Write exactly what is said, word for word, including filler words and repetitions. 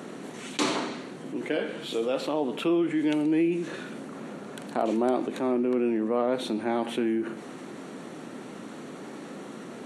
Okay, so that's all the tools you're going to need. How to mount the conduit in your vise and how to